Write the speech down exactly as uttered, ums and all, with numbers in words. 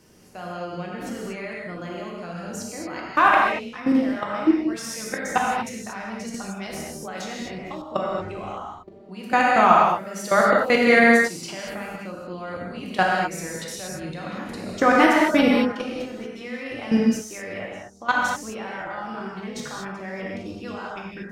fellow wonderfully weird millennial co-host Caroline. Hi, I'm Caroline. We're super excited to dive into some myths, legends, and folklore with you all. We've got it all, from historical figures to terrifying folklore. We've done research so you don't have to. Join us as we navigate through the eerie and mysterious. Plus, we add our own unhinged commentary to keep you laughing through